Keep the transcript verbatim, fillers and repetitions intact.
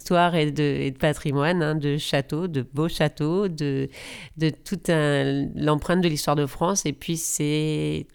d'histoire et de, et de patrimoine, hein, de châteaux, de beaux châteaux, de, de toute un, l'empreinte de l'histoire de France. Et puis, c'est